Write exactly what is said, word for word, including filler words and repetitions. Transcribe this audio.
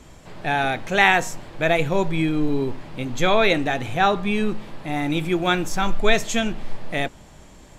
uh, class, but I hope you enjoy and that help you. And if you want some question, uh,